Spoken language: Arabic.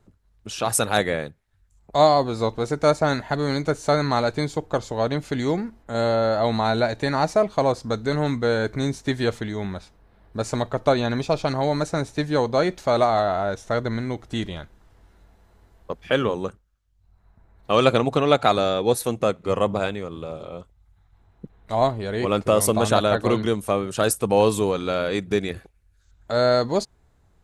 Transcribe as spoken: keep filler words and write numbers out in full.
مش احسن حاجه يعني. اه اه بالظبط. بس انت مثلا حابب ان انت تستخدم معلقتين سكر صغيرين في اليوم، آه، او معلقتين عسل، خلاص بدلهم باتنين ستيفيا في اليوم مثلا. بس ما تكتر يعني، مش عشان هو مثلا ستيفيا ودايت فلا استخدم منه كتير يعني. طب حلو والله. هقول لك انا ممكن اقول لك على وصفه انت تجربها يعني، ولا اه يا ولا ريت انت لو اصلا انت ماشي عندك على حاجة قول. بروجرام فمش عايز تبوظه، ولا ايه الدنيا؟ آه بص،